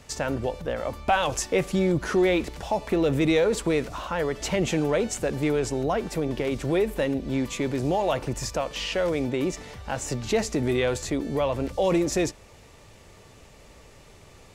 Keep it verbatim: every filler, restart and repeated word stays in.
understand what they're about. If you create popular videos with high retention rates that viewers like to engage with, then YouTube is more likely to start showing these as suggested videos to relevant audiences.